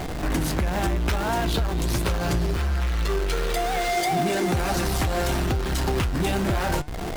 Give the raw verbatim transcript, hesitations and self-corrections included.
Пускай, пожалуйста. Мне нравится, мне нравится.